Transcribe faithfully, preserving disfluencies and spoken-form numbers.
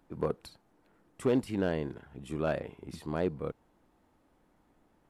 But twenty-ninth of July is my birthday.